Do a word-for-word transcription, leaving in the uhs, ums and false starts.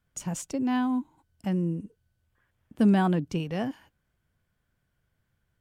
test it now and the amount of data